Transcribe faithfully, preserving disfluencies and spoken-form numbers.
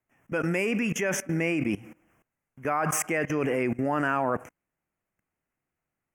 But maybe, just maybe, God scheduled a one-hour